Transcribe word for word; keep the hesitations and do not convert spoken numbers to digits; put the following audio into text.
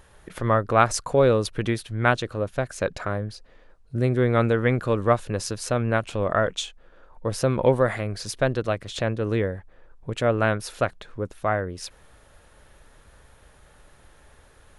from our glass coils produced magical effects at times, lingering on the wrinkled roughness of some natural arch, or some overhang suspended like a chandelier, which our lamps flecked with fiery sparks.